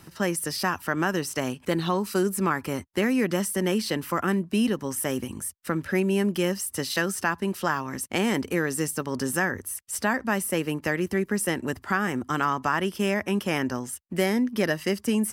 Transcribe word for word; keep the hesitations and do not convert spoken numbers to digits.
place to shop for Mother's Day than Whole Foods Market. They're your destination for unbeatable savings, from premium gifts to show-stopping flowers and irresistible desserts. Start by saving thirty-three percent with Prime on all body care and candles. Then get a fifteen